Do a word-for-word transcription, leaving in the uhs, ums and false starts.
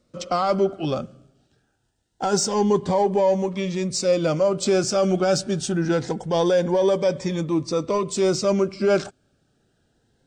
çabuk ulan. Asa mu tauba mu gijin selam. Au çesa mu gaspit sürücet lukbalen. Wala batini dutsa. Tau çesa mu çüet